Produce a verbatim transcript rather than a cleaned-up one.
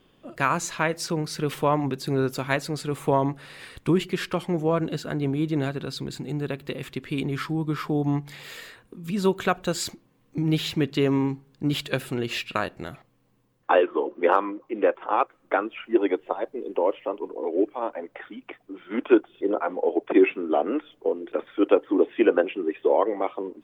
Gasheizungsreform bzw. zur Heizungsreform durchgestochen worden ist an die Medien. Er hatte das so ein bisschen indirekt der F D P in die Schuhe geschoben. Wieso klappt das nicht mit dem nicht öffentlich Streiten? Also, wir haben in der Tat ganz schwierige Zeiten in Deutschland und Europa. Ein Krieg wütet in einem europäischen Land und das führt dazu, dass viele Menschen sich Sorgen machen,